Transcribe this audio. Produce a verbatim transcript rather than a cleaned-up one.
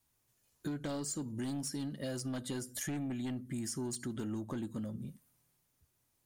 It also brings in as much as three million pesos to the local economy.